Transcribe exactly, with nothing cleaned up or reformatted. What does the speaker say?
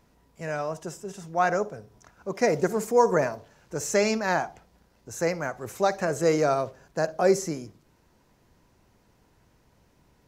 You know, it's just, it's just wide open. Okay, different foreground. The same app. The same app. Reflect has a, uh, that icy